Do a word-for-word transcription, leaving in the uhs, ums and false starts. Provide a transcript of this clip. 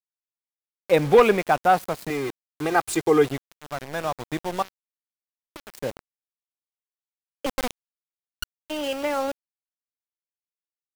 εμπόλεμη κατάσταση με ένα ψυχολογικό βαρημένο αποτύπωμα. Είναι ο